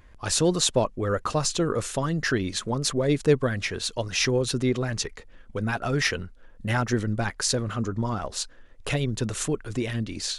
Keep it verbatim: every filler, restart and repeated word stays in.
I saw the spot where a cluster of fine trees once waved their branches on the shores of the Atlantic when that ocean, now driven back seven hundred miles, came to the foot of the Andes.